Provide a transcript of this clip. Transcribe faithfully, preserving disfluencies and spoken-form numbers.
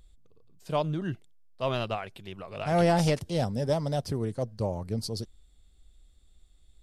fra null, da mener jeg det er ikke liv laget. Nei, og jeg er helt enig i det, men jeg tror ikke at dagens... Altså